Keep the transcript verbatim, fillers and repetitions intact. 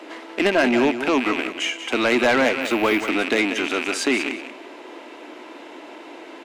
in an annual pilgrimage to lay their eggs away from the dangers of the sea.